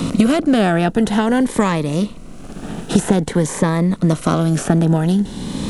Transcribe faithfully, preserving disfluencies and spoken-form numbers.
"You had Mary up in town on Friday," he said to his son on the following Sunday morning.